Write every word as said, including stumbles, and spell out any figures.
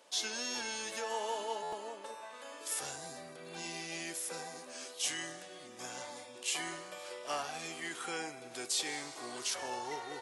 只有分一分，聚难聚，爱与恨的千古愁。